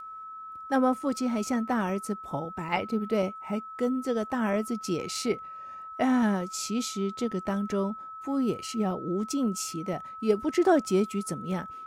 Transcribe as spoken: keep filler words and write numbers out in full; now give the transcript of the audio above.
那么父亲还向大儿子剖白，对不对？还跟这个大儿子解释啊，其实这个当中不也是要无尽期的，也不知道结局怎么样，